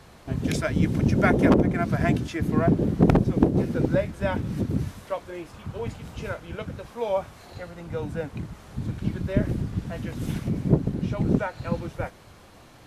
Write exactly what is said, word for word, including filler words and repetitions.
And just like you put your back out, picking up a handkerchief, alright? So get the legs out, drop the knees, keep, always keep the chin up. You look at the floor, everything goes in. So keep it there and just shoulders back, elbows back.